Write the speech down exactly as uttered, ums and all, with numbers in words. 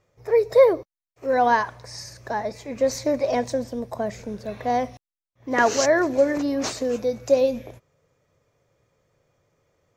Three, two. Relax, guys. You're just here to answer some questions, okay? Now, where were you to the day...